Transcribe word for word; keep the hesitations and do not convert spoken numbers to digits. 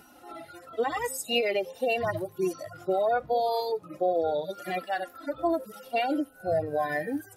Last year, they came out with these adorable bowls, and I got a couple of the candy corn ones.